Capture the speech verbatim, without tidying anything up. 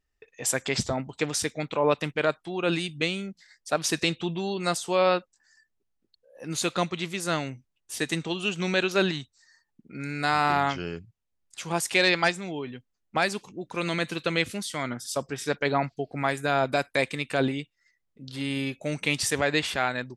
essa questão, porque você controla a temperatura ali bem, sabe? Você tem tudo na sua, no seu campo de visão. Você tem todos os números ali. Na Entendi. churrasqueira é mais no olho. Mas o, o cronômetro também funciona. Você só precisa pegar um pouco mais da, da técnica ali de com o quente você vai deixar, né? Do